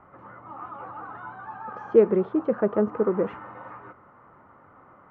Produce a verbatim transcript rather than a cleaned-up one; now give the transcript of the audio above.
все грехи Тихоокеанский рубеж.